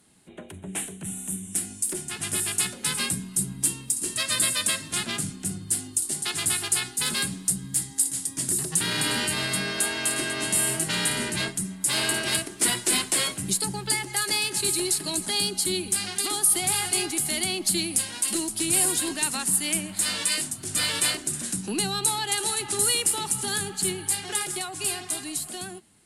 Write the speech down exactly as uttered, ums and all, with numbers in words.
Estou completamente descontente. Você é bem diferente do que eu julgava ser. O meu amor é muito importante pra que alguém a todo instante